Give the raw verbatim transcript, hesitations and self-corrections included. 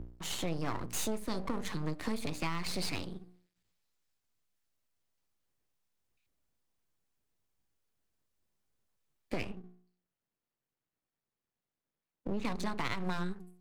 是由七色构成的科学家是谁？对，你想知道答案吗？